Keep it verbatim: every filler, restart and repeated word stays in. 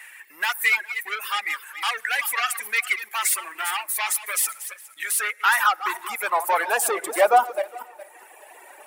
Nothing will harm you. I would like for us to make it personal now, first person. You say, I have been given authority. Let's say it together.